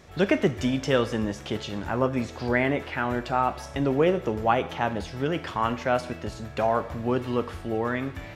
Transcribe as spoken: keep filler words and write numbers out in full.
Look at the details in this kitchen. I love these granite countertops and the way that the white cabinets really contrast with this dark wood look flooring.